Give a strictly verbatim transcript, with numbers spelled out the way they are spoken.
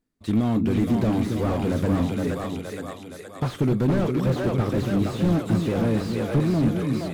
de l'évidence, voire de la banalité. Parce que le bonheur, presque par définition, intéresse tout le monde.